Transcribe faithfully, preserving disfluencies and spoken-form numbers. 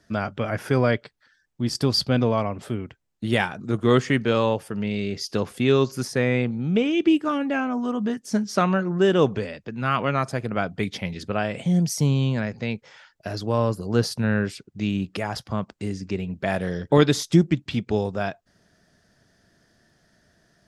that, but I feel like we still spend a lot on food. Yeah, the grocery bill for me still feels the same. Maybe gone down a little bit since summer, a little bit, but not. We're not talking about big changes. But I am seeing, and I think as well as the listeners, the gas pump is getting better. Or the stupid people that